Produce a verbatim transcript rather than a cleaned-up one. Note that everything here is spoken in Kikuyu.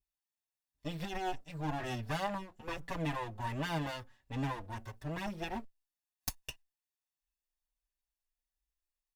igiri igurire ithano maita mirongo inana ni mirongo itatu na igiri